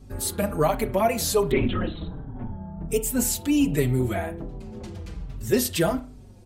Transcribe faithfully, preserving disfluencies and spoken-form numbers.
Spent rocket bodies so dangerous? It's the speed they move at. This junk